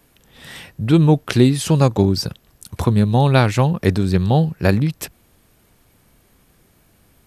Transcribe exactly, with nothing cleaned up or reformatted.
Deux mots-clés sont la cause. Premièrement, l'argent et deuxièmement, la lutte.